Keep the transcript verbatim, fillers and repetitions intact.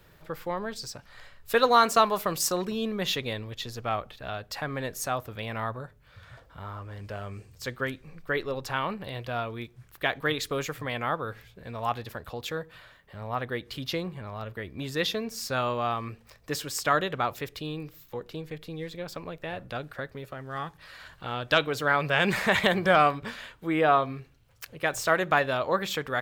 performers. It's a fiddle ensemble from Saline, Michigan, which is about uh, ten minutes south of Ann Arbor. Um, and um, it's a great, great little town, and uh, we've got great exposure from Ann Arbor and a lot of different culture and a lot of great teaching and a lot of great musicians. So um, this was started about fifteen, fourteen, fifteen years ago, something like that. Doug, correct me if I'm wrong. Uh, Doug was around then, and um, we um, it got started by the orchestra director.